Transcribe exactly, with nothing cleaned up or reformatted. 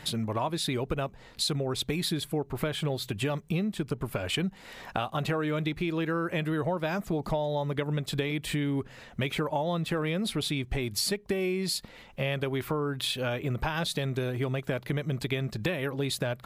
and would obviously open up some more spaces for professionals to jump into the profession. Uh, Ontario N D P leader Andrea Horwath will call on the government today to make sure all Ontarians receive paid sick days, and uh, we've heard uh, in the past, and uh, he'll make that commitment again today, or at least that